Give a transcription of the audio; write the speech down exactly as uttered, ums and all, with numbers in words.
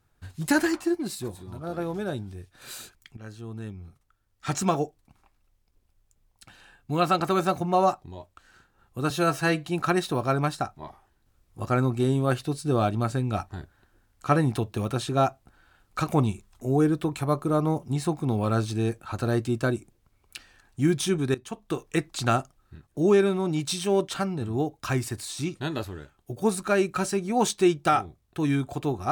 いただいてるんですよ。なかなか読めないんで。ラジオネーム初孫。もぐらさん、片林さん、こんばんは。まあ、私は最近彼氏と別れました。まあ、別れの原因は一つではありませんが、はい、彼にとって私が過去に オーエル とキャバクラの二足のわらじで働いていたり、 YouTube でちょっとエッチな オーエル の日常チャンネルを開設し、なんだそれ、お小遣い稼ぎをしていたということが